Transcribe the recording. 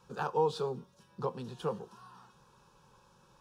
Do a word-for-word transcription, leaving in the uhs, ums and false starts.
But that also got me into trouble.